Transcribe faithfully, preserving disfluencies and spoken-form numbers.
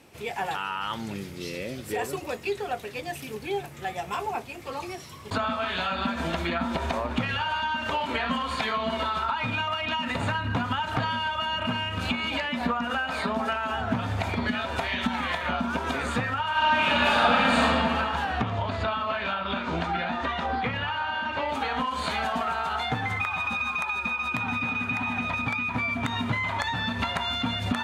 Y a la, ah, muy bien. Se hace un huequito, la pequeña cirugía, la llamamos aquí en Colombia. A bailar la cumbia, porque la cumbia emociona. Baila, bailar en Santa Marta, Barranquilla y toda la zona. La cumbia tenera, que se baila la persona. Vamos a bailar la cumbia, porque la cumbia emociona.